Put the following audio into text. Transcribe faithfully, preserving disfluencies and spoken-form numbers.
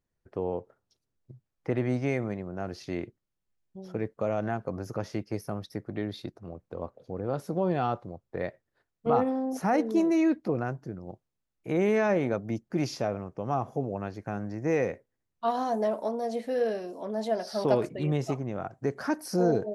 と、テレビゲームにもなるし、うん、それからなんか難しい計算をしてくれるしと思っては、これはすごいなと思って。まあ、最近で言うと、なんていうの エーアイ がびっくりしちゃうのと、まあ、ほぼ同じ感じで、ああ、なる、同じ風、同じような感そう、覚とイいうメージ的か。には。で、かつ、